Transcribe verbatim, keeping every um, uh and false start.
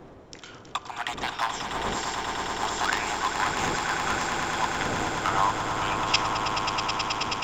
Accommodated households also enable audience members to walk around being